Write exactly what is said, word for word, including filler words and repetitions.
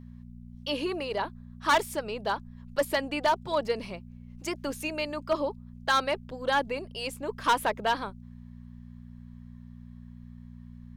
ਇਹ ਮੇਰਾ ਹਰ ਸਮੇਂ ਦਾ ਪਸੰਦੀਦਾ ਭੋਜਨ ਹੈ। ਜੇ ਤੁਸੀਂ ਮੈਨੂੰ ਕਹੋ ਤਾਂ ਮੈਂ ਪੂਰਾ ਦਿਨ ਇਸ ਨੂੰ ਖਾ ਸਕਦਾ ਹਾਂ।